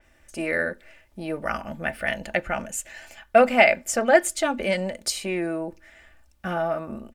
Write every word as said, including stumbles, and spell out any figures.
steer you wrong, my friend. I promise. Okay, so let's jump into um,